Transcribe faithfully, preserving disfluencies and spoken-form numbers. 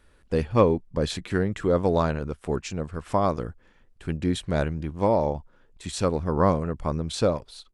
They hope, by securing to Evelina the fortune of her father, to induce Madame Duval to settle her own upon themselves.